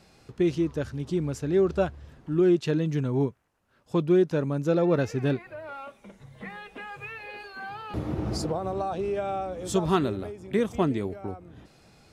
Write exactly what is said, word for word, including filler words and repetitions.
پیښې تخنیکی مسلې ورته لوی چیلنجونه وو خو دوی تر منزله ورسېدل. سبحان الله ډېر خوند یې وکړو.